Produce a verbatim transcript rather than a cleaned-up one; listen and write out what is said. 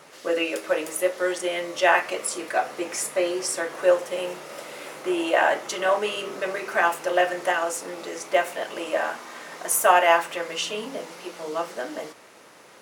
Whether you're putting zippers in, jackets, you've got big space, or quilting. The uh, Janome Memorycraft eleven thousand is definitely a, a sought-after machine, and people love them. And